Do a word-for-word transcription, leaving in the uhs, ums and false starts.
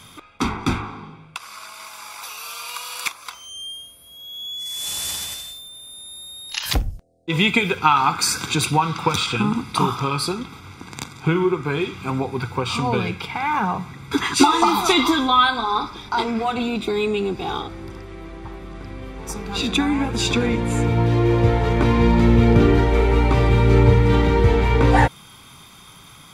If you could ask just one question to a person, who would it be and what would the question Holy be? Holy cow. Mine is to Delilah, and what are you dreaming about? Sometimes she's dreaming about the streets.